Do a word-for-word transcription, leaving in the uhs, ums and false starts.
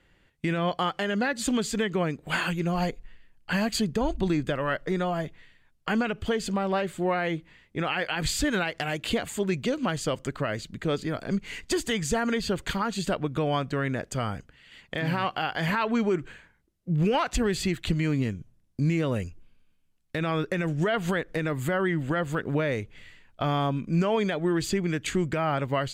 You know, uh, and imagine someone sitting there going, wow, you know, I, I actually don't believe that. Or, I, you know, I, I'm at a place in my life where I, you know, I, I've sinned and I, and I can't fully give myself to Christ because, you know, I mean, just the examination of conscience that would go on during that time and mm-hmm. how, uh, how we would want to receive communion kneeling and on, in a reverent, in a very reverent way, um, knowing that we're receiving the true God of our,